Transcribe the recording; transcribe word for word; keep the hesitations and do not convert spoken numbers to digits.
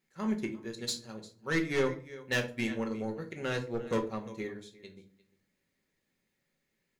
commentating business, now it's radio, and after being one of the more recognizable co-commentators in the